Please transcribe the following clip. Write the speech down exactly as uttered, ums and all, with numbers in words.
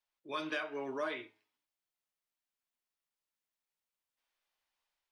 One that will write.